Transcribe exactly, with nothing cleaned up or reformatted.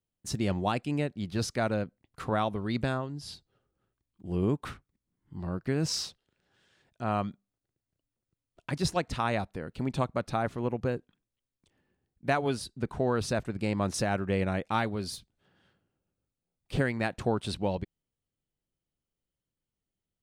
City, I'm liking it. You just got to corral the rebounds. Luke, Marcus. Um, I just like Ty out there. Can we talk about Ty for a little bit? That was the chorus after the game on Saturday, and I, I was carrying that torch as well.